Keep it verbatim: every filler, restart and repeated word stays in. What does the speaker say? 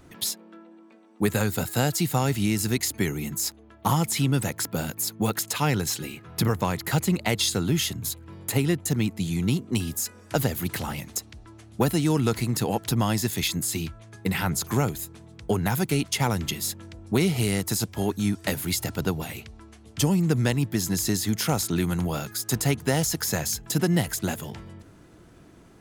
With over thirty-five years of experience, our team of experts works tirelessly to provide cutting-edge solutions tailored to meet the unique needs of every client. Whether you're looking to optimize efficiency, enhance growth, or navigate challenges, we're here to support you every step of the way. Join the many businesses who trust Lumenworks to take their success to the next level.